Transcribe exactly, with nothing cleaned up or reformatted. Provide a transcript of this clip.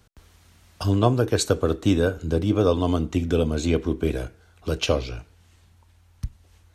El nom d'aquesta partida deriva del nom antic de la masia propera, la Chosa.